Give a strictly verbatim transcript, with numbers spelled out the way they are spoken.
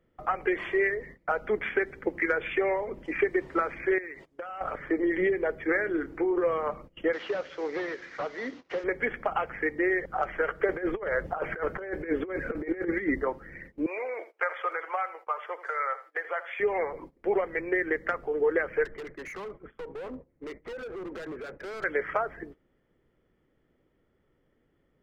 Empêcher à toute cette population qui s'est déplacée dans ces milieux naturels pour euh, chercher à sauver sa vie, qu'elle ne puisse pas accéder à certains besoins, à certains besoins de leur vie. Donc, nous, personnellement, nous pensons que les actions pour amener l'État congolais à faire quelque chose sont bonnes, mais que les organisateurs les fassent